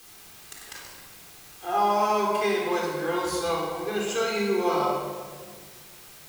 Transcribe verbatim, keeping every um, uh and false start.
Okay, boys and girls, so I'm going to show you uh,